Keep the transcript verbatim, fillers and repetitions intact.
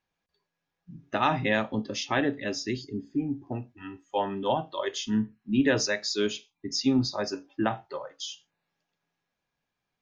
Daher unterscheidet er sich in vielen Punkten vom Norddeutschen, Niedersächsisch beziehungsweise Plattdeutsch.